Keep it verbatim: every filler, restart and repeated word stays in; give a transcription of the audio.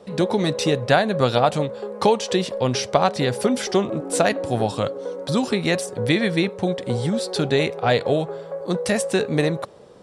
Dokumentiert deine Beratung, coacht dich und spart dir fünf Stunden Zeit pro Woche. Besuche jetzt w w w punkt use today punkt i o und teste mit dem